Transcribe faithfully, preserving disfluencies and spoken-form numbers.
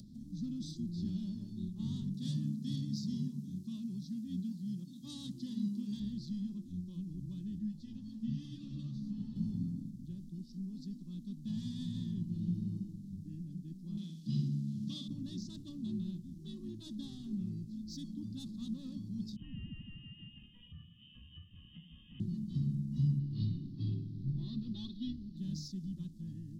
Je le soutiens, ah quel désir, quand nos yeux les devinent, ah quel plaisir, quand nos doigts les lutinent, ils le font, bientôt sous nos étreintes des mots, et même des points, quand on les a dans la main, mais oui madame, c'est toute la femme continue. Homme marié ou bien célibataire,